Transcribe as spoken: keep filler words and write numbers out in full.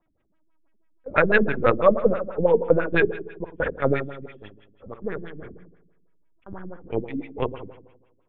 Annem de ben ama ama o kadar da çok da kadar o bir o